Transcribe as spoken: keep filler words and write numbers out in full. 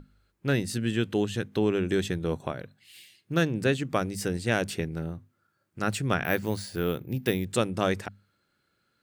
那你是不是就多下多了六千多块了？那你再去把你省下的钱呢，拿去买 iPhone 十二，你等于赚到一台